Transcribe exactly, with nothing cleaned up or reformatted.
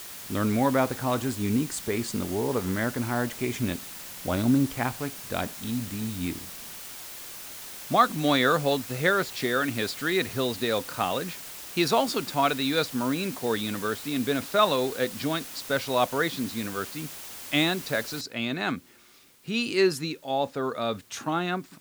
Learn more about the college's unique space in the world of American higher education at wyoming catholic dot e d u. Mark Moyer holds the Harris Chair in History at Hillsdale College. He has also taught at the U S Marine Corps University and been a fellow at Joint Special Operations University and Texas A and M. He is the author of Triumph